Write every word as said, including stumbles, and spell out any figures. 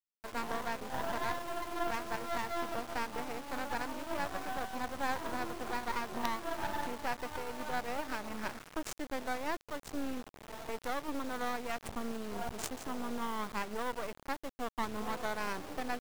حجاب من رعایت کنیم، پوششمون رو حیا و عفت خانوما دارن. به نظر